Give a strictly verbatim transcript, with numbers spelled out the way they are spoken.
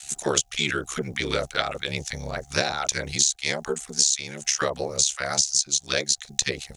Of course, Peter couldn't be left out of anything like that, and he scampered for the scene of trouble as fast as his legs could take him.